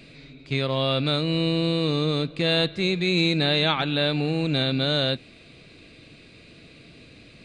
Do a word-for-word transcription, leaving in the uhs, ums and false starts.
كراما كاتبين يعلمون ما